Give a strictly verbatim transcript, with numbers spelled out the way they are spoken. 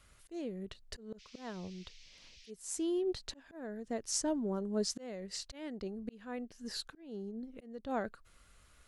feared to look round. It seemed to her that someone was there standing behind the screen in the dark.